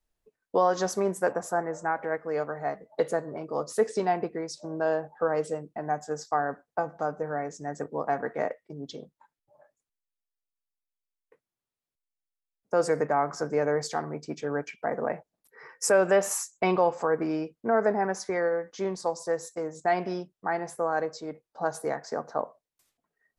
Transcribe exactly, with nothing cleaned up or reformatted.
Well, it just means that the sun is not directly overhead. It's at an angle of sixty-nine degrees from the horizon, and that's as far above the horizon as it will ever get in Eugene. Those are the dogs of the other astronomy teacher, Richard, by the way. So this angle for the northern hemisphere June solstice is ninety minus the latitude plus the axial tilt.